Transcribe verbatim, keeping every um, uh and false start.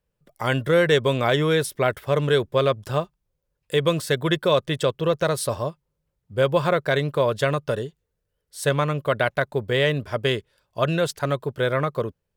Android ଏବଂ iOS. ପ୍ଲାଟଫର୍ମରେ ଉପଲବ୍ଧ ଏବଂ ସେଗୁଡ଼ିକ ଅତି ଚତୁରତାର ସହ ବ୍ୟବହାରକାରୀଙ୍କ ଅଜାଣତରେ ସେମାନଙ୍କ ଡାଟାକୁ ବେଆଇନ ଭାବେ ଅନ୍ୟ ସ୍ଥାନକୁ ପ୍ରେରଣ କରୁ ।